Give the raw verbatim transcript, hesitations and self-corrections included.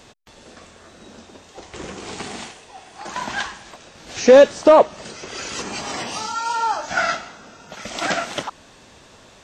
Shit, stop!